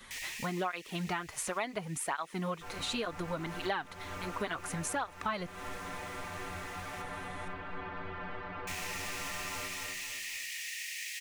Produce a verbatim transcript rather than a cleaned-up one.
When Laurie came down to surrender himself in order to shield the woman he loved, and Quinnox himself piloted...